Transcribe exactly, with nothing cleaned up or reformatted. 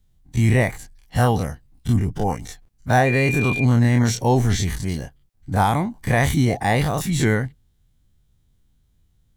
Direct, helder, to the point. Wij weten dat ondernemers overzicht willen. Daarom krijg je je eigen adviseur